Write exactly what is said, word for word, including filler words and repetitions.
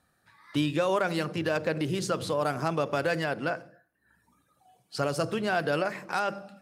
Tiga orang yang tidak akan dihisab seorang hamba padanya adalah, salah satunya adalah